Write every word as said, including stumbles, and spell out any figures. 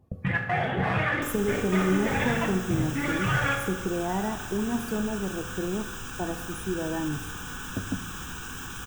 Se determinó que a continuación se creara una zona de recreo para sus ciudadanos.